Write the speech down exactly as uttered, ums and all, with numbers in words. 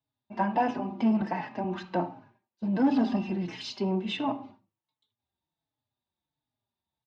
дандаа л үнэтэйг нь гайхтай мөртөө зөндөө л олон хэрэглэгчтэй юм биш үү?